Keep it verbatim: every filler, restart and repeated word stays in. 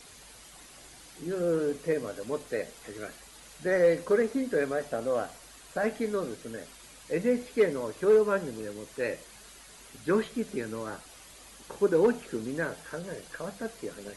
いうテーマでもって書きました。で、これヒントを得ましたのは、最近のですね、エヌエイチケー の教養番組でもって、常識っていうのは、ここで大きくみんな考えが変わったっていう話